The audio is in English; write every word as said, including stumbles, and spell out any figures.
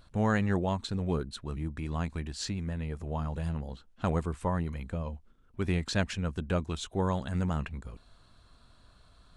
Or in your walks in the woods will you be likely to see many of the wild animals, however far you may go, with the exception of the Douglas squirrel and the mountain goat.